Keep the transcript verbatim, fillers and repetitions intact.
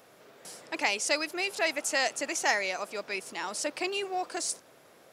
Okay, so we've moved over to, to this area of your booth now. So can you walk us